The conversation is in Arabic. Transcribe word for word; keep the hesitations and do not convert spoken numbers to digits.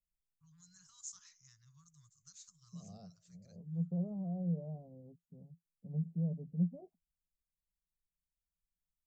رغم ان اللي هو صح يعني، برضه ما تقدرش تغلطه معاك على فكرة. بصراحة أيوة يعني، بس نمشيها بس نشوف.